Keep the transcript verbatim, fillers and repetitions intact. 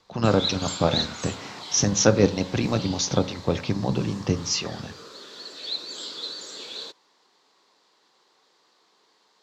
alcuna ragione apparente, senza averne prima dimostrato in qualche modo l'intenzione.